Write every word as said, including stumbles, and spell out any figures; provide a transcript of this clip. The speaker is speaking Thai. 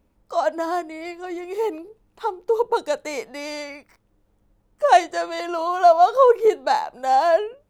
ก่อนหน้านี้เขายังเห็นทำตัวปกติดีใครจะไม่รู้ล่ะว่าเขาคิดแบบนั้น